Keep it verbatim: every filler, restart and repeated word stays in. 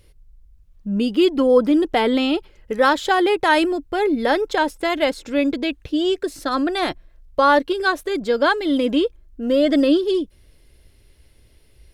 मिगी दो दिन पैह्लें रश आह्‌ले टाइम उप्पर लंच आस्तै रैस्टोरैंट दे ठीक सामनै पार्किंग आस्तै जगह मिलने दी मेद नेईं ही।